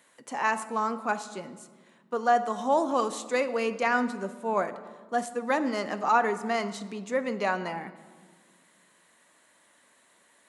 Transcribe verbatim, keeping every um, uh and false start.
to ask long questions, but led the whole host straightway down to the ford, lest the remnant of Otter's men should be driven down there.